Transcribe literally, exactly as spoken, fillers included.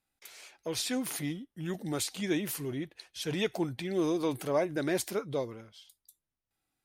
El seu fill, Lluc Mesquida i Florit, seria continuador del treball de mestre d'obres.